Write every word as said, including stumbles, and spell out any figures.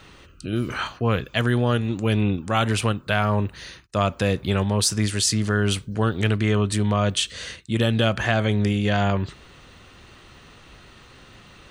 what everyone, when Rodgers went down, thought that, you know, most of these receivers weren't going to be able to do much. You'd end up having the um,